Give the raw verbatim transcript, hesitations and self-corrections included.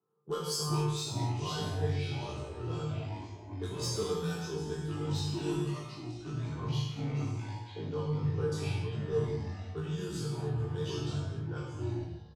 When sound stopped vibrating, it was still a natural thing for us to do. And no one place to go, but use it for information and depth.